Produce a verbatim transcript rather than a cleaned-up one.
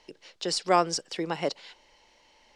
just runs through my head.